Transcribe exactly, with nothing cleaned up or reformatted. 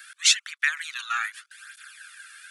We should be buried alive.